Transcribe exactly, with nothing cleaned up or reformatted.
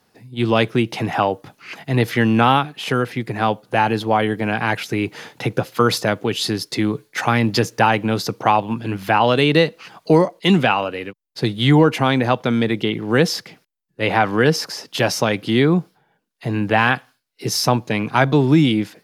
you likely can help. And if you're not sure if you can help, that is why you're going to actually take the first step, which is to try and just diagnose the problem and validate it or invalidate it. So you are trying to help them mitigate risk. They have risks just like you. And that is something I believe